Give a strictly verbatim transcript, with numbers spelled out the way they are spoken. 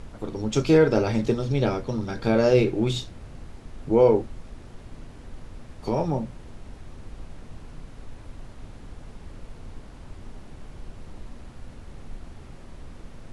Me acuerdo mucho que de verdad la gente nos miraba con una cara de, uy, wow, ¿cómo?